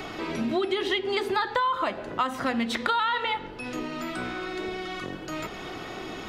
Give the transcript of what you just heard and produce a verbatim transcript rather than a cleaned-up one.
Будешь жить не с Натахой, а с хомячками.